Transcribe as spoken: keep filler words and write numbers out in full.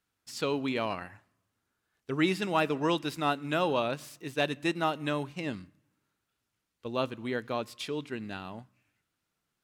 So we are. The reason why the world does not know us is that it did not know him. Beloved, we are God's children now,